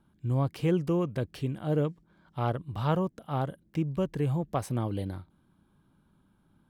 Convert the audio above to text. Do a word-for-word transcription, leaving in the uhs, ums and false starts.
ᱱᱚᱣᱟ ᱠᱷᱮᱞ ᱫᱚ ᱫᱚᱠᱠᱷᱤᱱ ᱟᱨᱚᱵ ᱟᱨ ᱵᱷᱟᱨᱚᱛ ᱟᱨ ᱛᱤᱵᱵᱚᱛ ᱨᱮᱦᱚᱸ ᱯᱟᱥᱱᱟᱣ ᱞᱮᱱᱟ ᱾